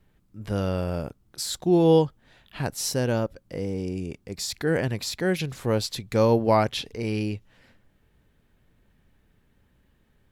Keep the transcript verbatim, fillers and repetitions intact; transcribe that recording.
the school had set up a excur- an excursion for us to go watch a